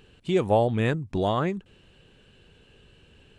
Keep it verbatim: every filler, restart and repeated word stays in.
he of all men blind?